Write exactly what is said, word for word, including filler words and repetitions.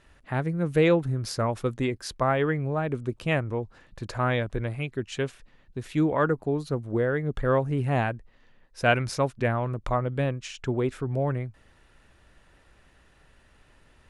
Having availed himself of the expiring light of the candle to tie up in a handkerchief the few articles of wearing apparel he had, sat himself down upon a bench to wait for morning.